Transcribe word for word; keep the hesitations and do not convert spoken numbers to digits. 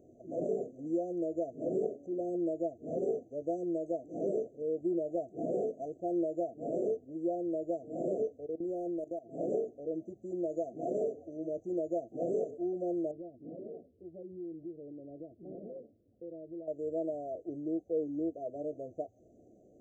Guyaan nagaa, Filaan nagaa, Gabaan nagaa, Roobii nagaa, Halkan nagaa, Guyyaan nagaa, Oromiyaan nagaa, Oromtittiin nagaa, Uumati nagaa, Uuman nagaa, Ufayyuun Biroonna nagaa. Irraa bulaa deebana ulluuqoo ulluuqaa bara dansa.